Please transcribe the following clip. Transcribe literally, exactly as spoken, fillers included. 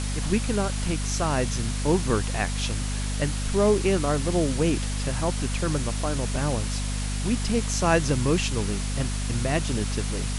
If we cannot take sides in overt action, and throw in our little weight to help determine the final balance, we take sides emotionally and imaginatively.